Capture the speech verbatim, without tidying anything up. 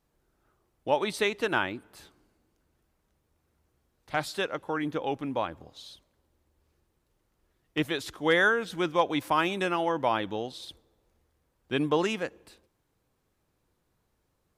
What we say tonight, test it according to open Bibles. If it squares with what we find in our Bibles, then believe it.